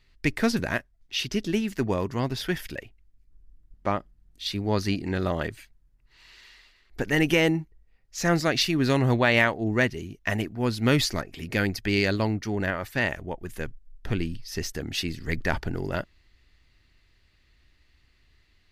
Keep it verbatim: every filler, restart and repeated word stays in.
Because of that, she did leave the world rather swiftly. But she was eaten alive. But then again, sounds like she was on her way out already, and it was most likely going to be a long drawn-out affair, what with the pulley system she's rigged up and all that.